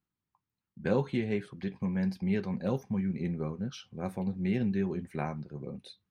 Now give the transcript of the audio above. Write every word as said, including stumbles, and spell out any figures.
België heeft op dit moment meer dan elf miljoen inwoners, waarvan het merendeel in Vlaanderen woont.